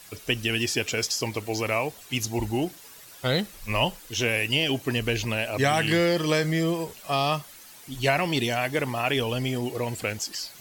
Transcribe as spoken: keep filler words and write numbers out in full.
päť deväťdesiatšesť som to pozeral v Pittsburghu. Hej? No, že nie je úplne bežné, aby... Jágr, Lemieux a... Jaromír Jágr, Mario Lemieux, Ron Francis.